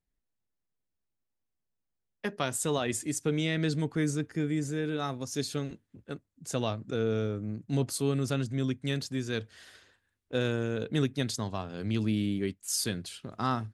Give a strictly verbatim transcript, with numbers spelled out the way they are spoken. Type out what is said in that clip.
Epá, sei lá, isso, isso para mim é a mesma coisa que dizer, ah, vocês são, eh, sei lá, eh, uma pessoa nos anos de mil e quinhentos dizer, eh, mil e quinhentos não vá, mil e oitocentos. Ah,